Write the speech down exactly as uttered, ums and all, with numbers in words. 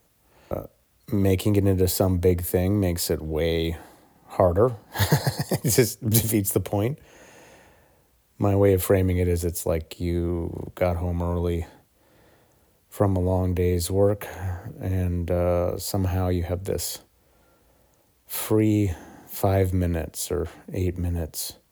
Uh, making it into some big thing makes it way harder. It just defeats the point. My way of framing it is it's like you got home early from a long day's work, and uh, somehow you have this free five minutes or eight minutes